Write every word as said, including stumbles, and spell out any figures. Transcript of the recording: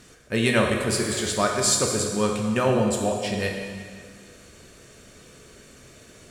Uh, you know, because it was just like, this stuff isn't working, no one's watching it.